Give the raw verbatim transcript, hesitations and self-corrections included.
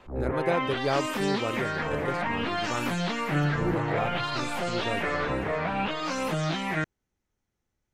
نرمدا دٔریاو چھُ واریٛاہ مُقدس ماننہٕ یِوان تہٕ پوٗرٕ علاقَس منٛز پوٗجا یِوان کرنہٕ۔